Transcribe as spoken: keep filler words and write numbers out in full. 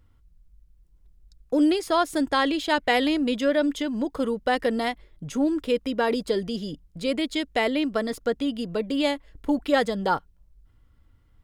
उन्नी सौ संताली शा पैह्‌लें मिजोरम च मुक्ख रूपै कन्नै झूम खेतीबाड़ी चलदी ही, जेह्‌दे च पैह्‌लें बनस्पति गी बड्ढियै फूकेआ जंदा।